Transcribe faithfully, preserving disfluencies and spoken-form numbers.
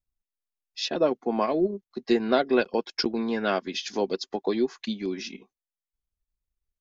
Siadał pomału, gdy nagle odczuł nienawiść wobec pokojówki Juzi.